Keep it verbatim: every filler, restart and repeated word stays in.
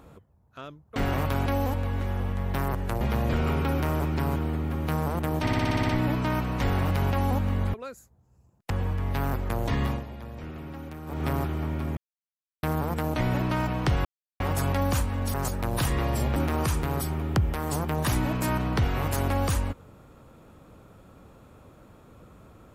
Um. Bless.